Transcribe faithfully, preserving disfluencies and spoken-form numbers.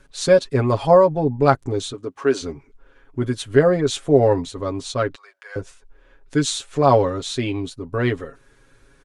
set in the horrible blackness of the prison, with its various forms of unsightly death, this flower seems the braver.